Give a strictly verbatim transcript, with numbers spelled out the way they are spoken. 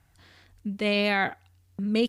they're making